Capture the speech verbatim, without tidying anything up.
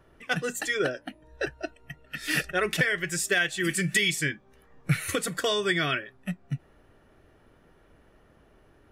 Yeah, let's do that. I don't care if it's a statue, it's indecent. Put some clothing on it.